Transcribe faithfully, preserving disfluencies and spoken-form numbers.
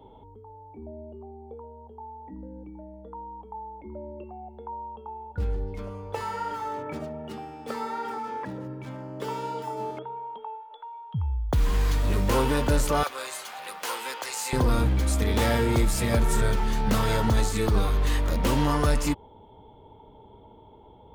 Любовь — это слабость, любовь — это сила. Стреляю ей в сердце, но я мазила. Подумала тебе.